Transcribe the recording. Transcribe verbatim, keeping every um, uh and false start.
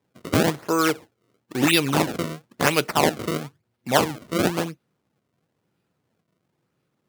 Wentworth, Liam Neeson, Emma Thompson, Martin Freeman.